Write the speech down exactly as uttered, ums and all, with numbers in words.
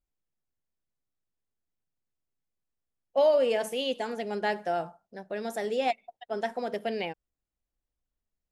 Obvio, sí, estamos en contacto. Nos ponemos al día y me contás cómo te fue en Neo.